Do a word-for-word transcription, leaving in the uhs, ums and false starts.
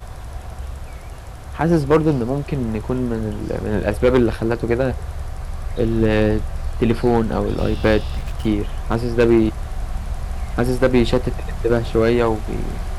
حاسس برضو ان ممكن يكون من من الاسباب اللي خلته كده التليفون او الايباد كتير. حاسس ده بي حاسس ده بيشتت الانتباه شويه وبي